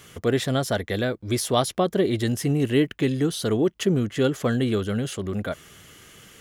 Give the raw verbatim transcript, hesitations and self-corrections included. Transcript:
कॉर्पोरेशनासारकेल्या विस्वासपात्र एजन्सींनी rate केल्ल्यो सर्वोच्च mutual fund येवजण्यो सोदून काड.